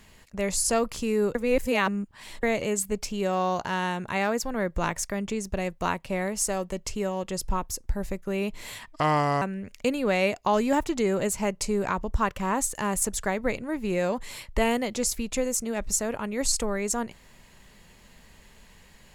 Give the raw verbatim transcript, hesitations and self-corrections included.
They're so cute. My favorite is the teal. Um, I always want to wear black scrunchies, but I have black hair, so the teal just pops perfectly. Um, anyway, all you have to do is head to Apple Podcasts, uh, subscribe, rate, and review. Then just feature this new episode on your stories on